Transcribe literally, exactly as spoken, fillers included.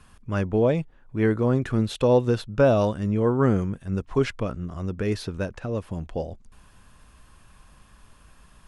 My boy, we are going to install this bell in your room and the push button on the base of that telephone pole.